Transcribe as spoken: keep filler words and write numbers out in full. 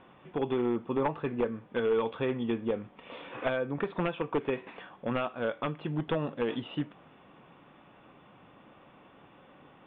pour de, pour de l'entrée de gamme, euh, entrée, milieu de gamme. Euh, donc qu'est-ce qu'on a sur le côté? On a euh, un petit bouton euh, ici